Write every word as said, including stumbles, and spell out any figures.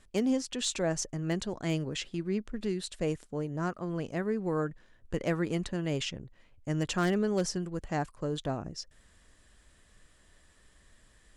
In his distress and mental anguish, he reproduced faithfully not only every word, but every intonation, and the Chinaman listened with half-closed eyes.